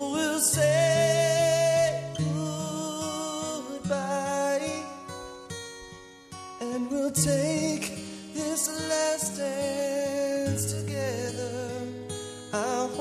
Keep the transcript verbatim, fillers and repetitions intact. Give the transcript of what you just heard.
We'll say goodbye, and we'll take this last dance together. I'll